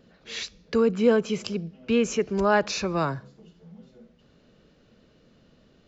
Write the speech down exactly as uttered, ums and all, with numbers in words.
что делать если бесит младшего